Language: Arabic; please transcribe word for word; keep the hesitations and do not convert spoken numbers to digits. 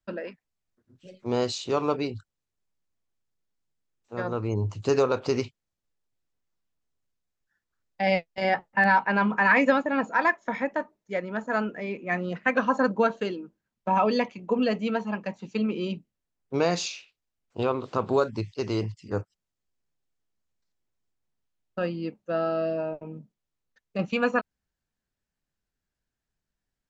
ولا ايه؟ ماشي يلا بينا. يلا يلا. بينا، تبتدي ولا ابتدي؟ آه آه، انا انا انا عايزه مثلا اسالك في حته، يعني مثلا إيه، يعني حاجه حصلت جوه فيلم، فهقول لك الجمله دي مثلا كانت في فيلم ايه. ماشي يلا، طب ودي ابتدي انت يلا. طيب، آه كان في مثلا